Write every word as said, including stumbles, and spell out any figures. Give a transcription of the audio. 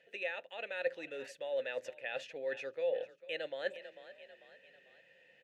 The app automatically moves small amounts of cash towards your goal. In a month,